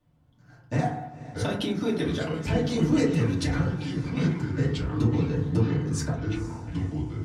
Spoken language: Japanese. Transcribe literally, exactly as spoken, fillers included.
え最近増えてるじゃん。最近増えてるじゃん。どこでどこですか。